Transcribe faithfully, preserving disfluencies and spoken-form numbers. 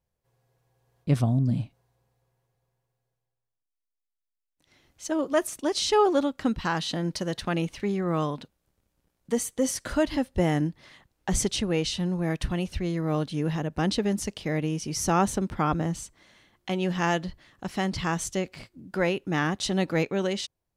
If only. So let's let's show a little compassion to the twenty-three-year-old. This this could have been a situation where a twenty-three-year-old you had a bunch of insecurities, you saw some promise, and you had a fantastic, great match and a great relationship.